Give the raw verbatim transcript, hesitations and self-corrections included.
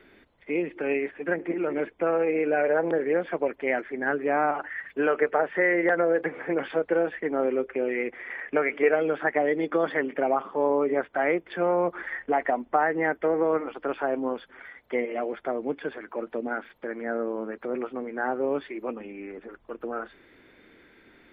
Sí, estoy, estoy tranquilo, no estoy, la verdad, nervioso, porque al final ya lo que pase ya no depende de nosotros, sino de lo que lo que quieran los académicos. El trabajo ya está hecho, la campaña, todo. Nosotros sabemos que ha gustado mucho, es el corto más premiado de todos los nominados y, bueno, y es el corto más